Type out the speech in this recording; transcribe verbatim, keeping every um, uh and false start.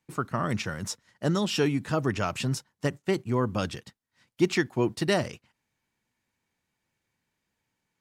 for car insurance, and they'll show you coverage options that fit your budget. Get your quote today.